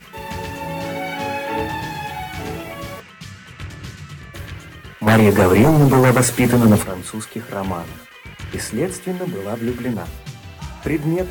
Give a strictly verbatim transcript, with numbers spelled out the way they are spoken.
Марья Гавриловна была воспитана на французских романах и, следственно, была влюблена. Предмет